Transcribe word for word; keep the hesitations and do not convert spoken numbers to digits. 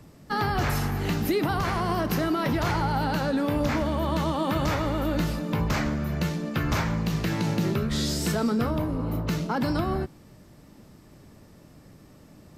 Виват, моя любовь. Лишь со мной одной